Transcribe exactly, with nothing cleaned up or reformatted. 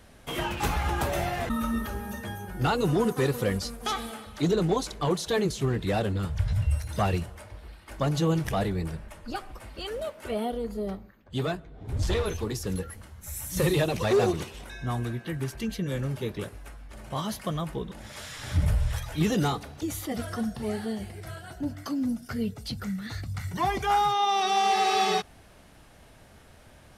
நாங்க மூணு பேர் ஃப்ரெண்ட்ஸ். இதுல மோஸ்ட் அவுட்ஸ்டாண்டிங் ஸ்டூடெண்ட் யாருன்னா பாரி, பஞ்சவன் பாரிவேந்தன். என்ன பேர் இது? இவன் சேவர் கொடி செல்ல. சரியான பைலாங்குடி. நான் உங்ககிட்ட டிஸ்டிங்ஷன் வேணும்னு கேட்கல, பாஸ் பண்ணா போதும். இது நான் சரிக்கும் போது முக்கு முக்கு இச்சுக்குமா.